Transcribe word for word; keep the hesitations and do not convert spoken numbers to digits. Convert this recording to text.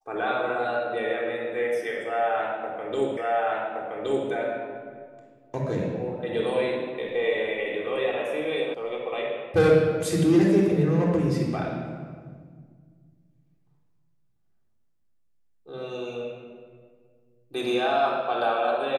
palabras, diariamente ciertas conductas, Ok. como que yo doy, eh, yo doy, ella recibe, yo creo que por ahí. Pero si tuvieras que definir uno principal, Mm, diría palabras